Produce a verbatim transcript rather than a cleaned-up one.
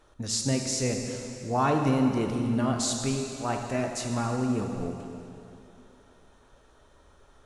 The snake said, "Why then did he not speak like that to my Leopold?"